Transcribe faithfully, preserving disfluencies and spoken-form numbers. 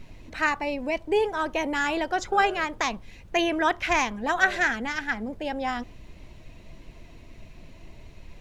พาไปเวดดิ้งออร์แกไนซ์แล้วก็ช่วยงานแต่งธีมรถแข่งแล้วอาหารนะอาหารมึงเตรียมยัง